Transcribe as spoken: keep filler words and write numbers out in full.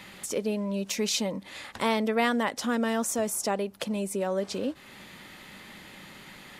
in nutrition, and around that time I also studied kinesiology.